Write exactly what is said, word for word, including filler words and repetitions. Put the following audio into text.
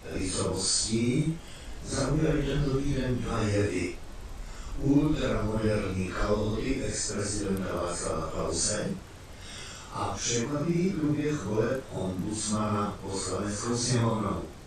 Lisovostí zaujaly tento týden dva jevy. Ultramoderní kalhoty ex-prezidenta Václava Klause a překvapivý průběh voleb ombudsmana Poslaneckou sněmovnou.